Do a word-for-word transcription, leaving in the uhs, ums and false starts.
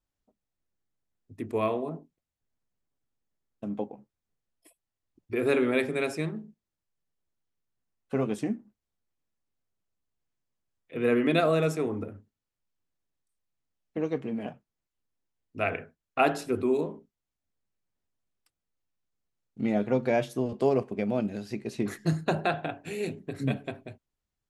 Tipo agua. Tampoco. ¿Desde la primera generación? Creo que sí. ¿De la primera o de la segunda? Creo que primera. Dale. H lo tuvo. Mira, creo que Ash tuvo todos los Pokémones, así que sí.